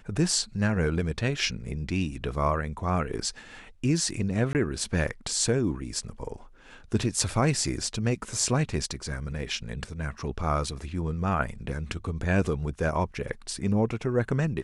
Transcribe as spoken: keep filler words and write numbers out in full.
This narrow limitation, indeed, of our inquiries is in every respect so reasonable that it suffices to make the slightest examination into the natural powers of the human mind, and to compare them with their objects, in order to recommend it.